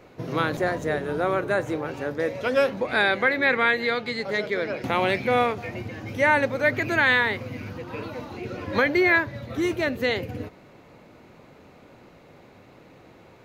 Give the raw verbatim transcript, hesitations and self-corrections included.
माशा अच्छा जबरदस्त जी माशा बड़ी मेहरबानी जी ओके जी थैंक यू अस्सलाम वालेकुम। क्या हाल है पुत्र किधर आया है मंडी है की कैन से